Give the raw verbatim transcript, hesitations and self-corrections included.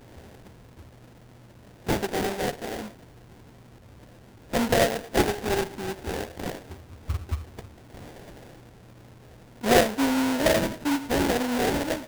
Never gonna let her. And that is a pretty secret. Never let her.